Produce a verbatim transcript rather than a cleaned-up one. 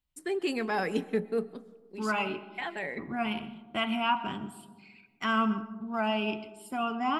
thinking about you. We should be together. Right. That happens. Um, right. So that